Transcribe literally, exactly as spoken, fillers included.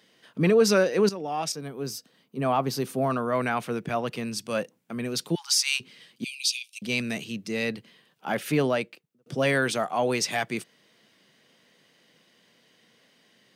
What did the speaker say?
I mean, it was a it was a loss, and it was, you know, obviously four in a row now for the Pelicans. But I mean, it was cool to see Jonas have the game that he did. I feel like the players are always happy.